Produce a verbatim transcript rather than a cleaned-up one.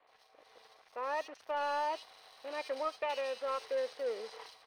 Side to side. Then I can work that edge off there too.